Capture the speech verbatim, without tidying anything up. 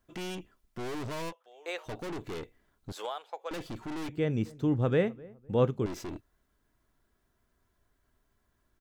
পৌঢ় এই সকলোকে জোৱানসকলে শিশুলৈকে নিষ্ঠুৰভাৱে বধ কৰিছিল।